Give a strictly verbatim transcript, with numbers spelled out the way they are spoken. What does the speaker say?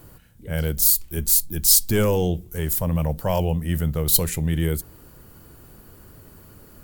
Yes. And it's it's it's still a fundamental problem, even though social media